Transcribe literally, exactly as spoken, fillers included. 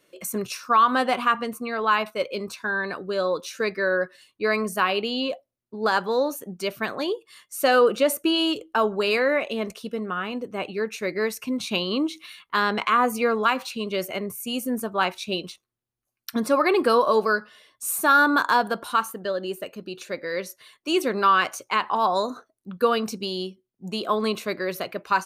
some trauma that happens in your life that in turn will trigger your anxiety levels differently. So just be aware and keep in mind that your triggers can change um, as your life changes and seasons of life change. And so we're going to go over some of the possibilities that could be triggers. These are not at all going to be the only triggers that could possibly